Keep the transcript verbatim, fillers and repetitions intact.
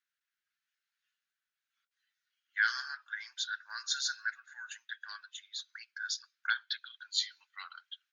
Yamaha claims advances in metal forging technologies make this a practical consumer product.